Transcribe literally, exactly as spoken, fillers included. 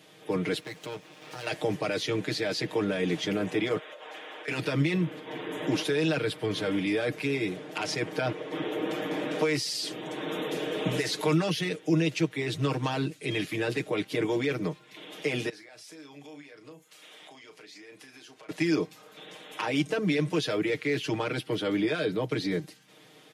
con respecto a la comparación que se hace con la elección anterior. Pero también usted en la responsabilidad que acepta, pues desconoce un hecho que es normal en el final de cualquier gobierno, el desgaste de un gobierno cuyo presidente es de su partido. Ahí también pues habría que sumar responsabilidades, ¿no, presidente?